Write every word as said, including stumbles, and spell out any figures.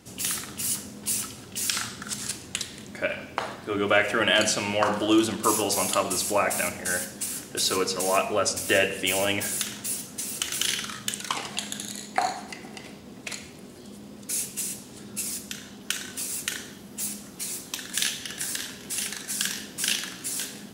Okay, we'll go back through and add some more blues and purples on top of this black down here, just so it's a lot less dead feeling.